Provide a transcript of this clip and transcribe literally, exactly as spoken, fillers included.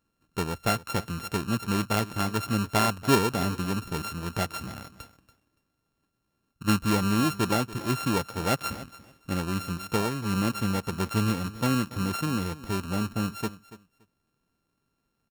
There were fact-checking statements made by Congressman Bob Good on the Inflation Reduction Act. B P M News would like to issue a correction. In a recent story, we mentioned that the Virginia Employment Commission may have paid one point six